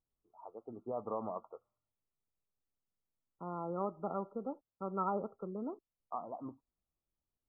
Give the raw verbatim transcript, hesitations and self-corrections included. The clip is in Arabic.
الحاجات اللي فيها دراما اكتر. عياط بقى وكده، نقعد نعيط كلنا. اه لا، مش